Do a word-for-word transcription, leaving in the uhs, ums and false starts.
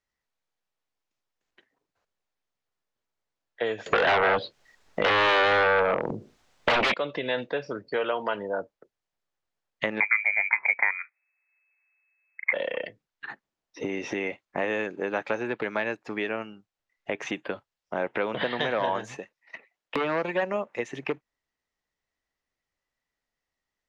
Este, a ver, eh, ¿en qué continente surgió la humanidad? En Eh, Sí, sí. Eh, Las clases de primaria tuvieron éxito. A ver, pregunta número once. ¿Qué órgano es el que